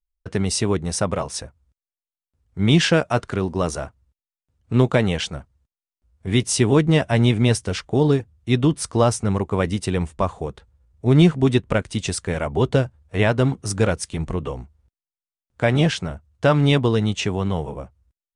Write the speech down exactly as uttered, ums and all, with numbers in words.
сегодня собрался?» Миша открыл глаза. «Ну конечно. Ведь сегодня они вместо школы идут с классным руководителем в поход. У них будет практическая работа рядом с городским прудом». Конечно, там не было ничего нового.